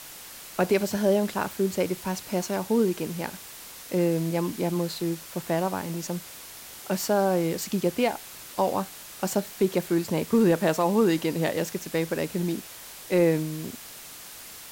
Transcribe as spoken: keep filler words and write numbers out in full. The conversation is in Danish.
Og derfor så havde jeg en klar følelse af, at det faktisk passer jeg overhovedet igen her. Øh, jeg, jeg må søge forfattervejen ligesom. Og så, øh, så gik jeg derover, og så fik jeg følelsen af, gud, jeg passer overhovedet igen her, jeg skal tilbage på det akademi. Øh,